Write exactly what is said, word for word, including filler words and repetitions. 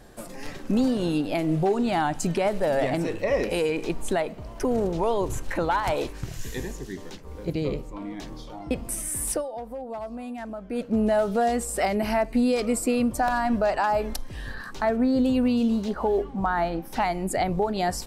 Me and Bonia together, yes, and it is. It's like two worlds collide. It is a rebirth. It is. It's so overwhelming. I'm a bit nervous and happy at the same time, but I I really really hope my fans and Bonia's